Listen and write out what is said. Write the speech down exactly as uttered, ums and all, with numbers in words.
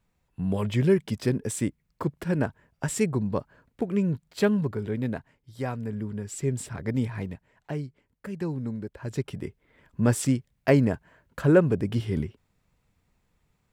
Modular kitchen ꯑꯁꯤ ꯀꯨꯞꯊꯅ ꯑꯁꯤꯒꯨꯝꯕ ꯄꯨꯛꯅꯤꯡ ꯆꯪꯕꯒ ꯂꯣꯏꯅꯅ ꯌꯥꯝꯅ ꯂꯨꯅ ꯁꯦꯝ-ꯁꯥꯒꯅꯤ ꯍꯥꯏꯅ ꯑꯩ ꯀꯩꯗꯧꯅꯨꯡꯗ ꯊꯥꯖꯈꯤꯗꯦ; ꯃꯁꯤ ꯑꯩꯅ ꯈꯜꯂꯝꯕꯗꯒꯤ ꯍꯦꯜꯂꯤ!